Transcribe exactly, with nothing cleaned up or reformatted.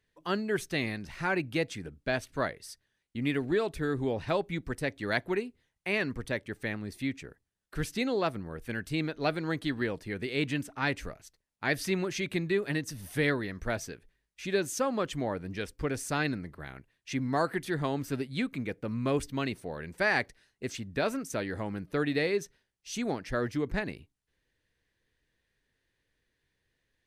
understands how to get you the best price. You need a realtor who will help you protect your equity and protect your family's future. Christina Leavenworth and her team at Levin Rinke Realty are the agents I trust. I've seen what she can do, and it's very impressive. She does so much more than just put a sign in the ground. She markets your home so that you can get the most money for it. In fact, if she doesn't sell your home in thirty days, she won't charge you a penny.